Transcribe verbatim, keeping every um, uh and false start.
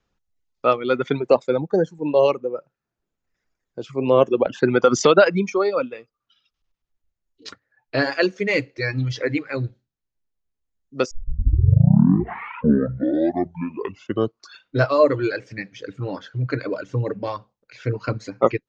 اه لا، ده فيلم تحفه، ده ممكن اشوفه النهارده بقى. اشوفه النهارده بقى الفيلم ده، بس هو ده قديم شويه ولا ايه؟ آه الفينات يعني، مش قديم قوي. بس اقرب للالفينات. لا اقرب للالفينات، مش ألفين وعشرة، ممكن ابقى ألفين وأربعة ألفين وخمسة كده.